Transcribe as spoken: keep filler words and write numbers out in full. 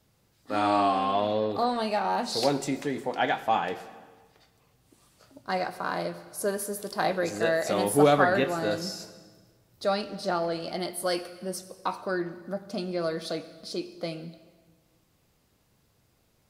Oh. Oh my gosh. So one, two, three, four. I got five. I got five. So this is the tiebreaker. So and it's whoever the hard gets one. This. Joint jelly, and it's like this awkward rectangular shape shaped thing.